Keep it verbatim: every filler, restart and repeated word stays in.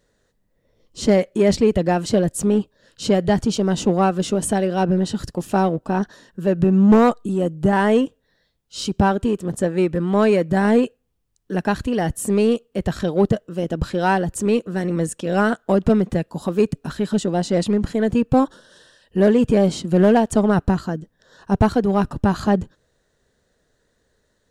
שיש לי את הגב של עצמי, שידעתי שמשהו רע ושהוא עשה לי רע במשך תקופה ארוכה, ובמו ידיי שיפרתי את מצבי, במו ידיי לקחתי לעצמי את החירות ואת הבחירה על עצמי, ואני מזכירה עוד פעם את הכוכבית הכי חשובה שיש מבחינתי פה, לא להתייאש ולא לעצור מהפחד. הפחד הוא רק פחד.